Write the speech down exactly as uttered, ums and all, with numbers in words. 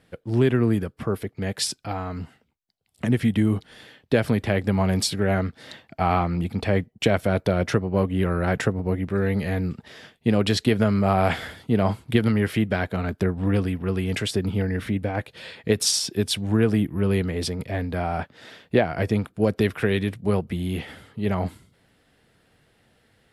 literally the perfect mix. Um, and if you do, definitely tag them on Instagram. Um, you can tag Jeff at uh, Triple Bogey or at Triple Bogey Brewing, and, you know, just give them, uh, you know, give them your feedback on it. They're really, really interested in hearing your feedback. It's, it's really, really amazing. And, uh, yeah, I think what they've created will be, you know,